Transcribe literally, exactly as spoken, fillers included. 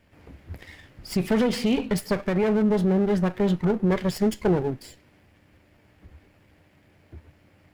Si fos així, es tractaria d'un dels membres d'aquest grup més recents coneguts.